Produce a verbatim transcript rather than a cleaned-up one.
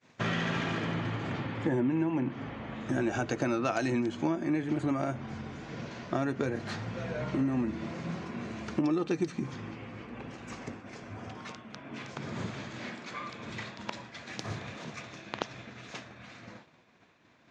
فيها منه من يعني حتى كان ضاع عليه المسبوع ينجم يخدم مع مع ريبارات منه من ومن اللوطة كيف كيف.